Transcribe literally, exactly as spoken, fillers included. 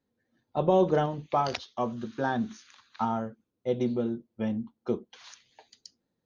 Above-ground parts of the plants are edible when cooked.